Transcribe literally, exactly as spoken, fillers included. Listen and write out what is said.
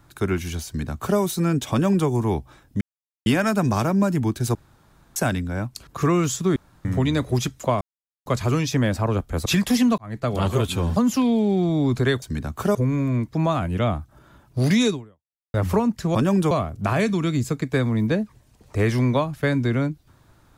글을 주셨습니다. 크라우스는 전형적으로 미안하단 말 한마디 못해서 아닌가요? 그럴 수도 음. 본인의 고집과 자존심에 사로잡혀서 질투심도 강했다고 아, 하죠. 그렇죠. 선수들의 공뿐만 아니라 우리의 노력, 프런트와 전형적... 나의 노력이 있었기 때문인데 대중과 팬들은